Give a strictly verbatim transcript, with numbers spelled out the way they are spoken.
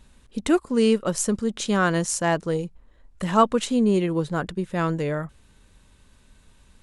He took leave of Simplicianus sadly. The help which he needed was not to be found there.